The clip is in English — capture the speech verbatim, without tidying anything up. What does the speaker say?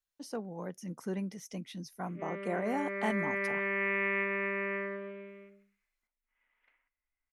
Awards including distinctions from Bulgaria and Malta.